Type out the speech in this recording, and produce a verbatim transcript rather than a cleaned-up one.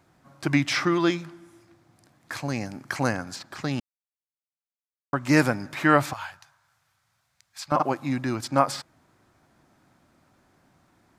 to be truly clean, cleansed, clean, forgiven, purified. It's not what you do. It's not